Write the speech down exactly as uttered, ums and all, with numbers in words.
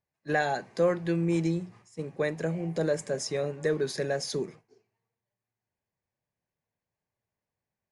La Tour du Midi se encuentra junto a la estación de Bruselas Sur.